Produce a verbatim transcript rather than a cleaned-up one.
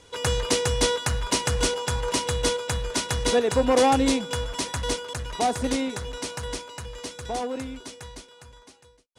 بله بمروانی واسلی باوری